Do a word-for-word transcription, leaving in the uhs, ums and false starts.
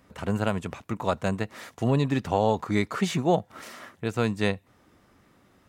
다른 사람이 좀 바쁠 것 같다는데 부모님들이 더 그게 크시고 그래서 이제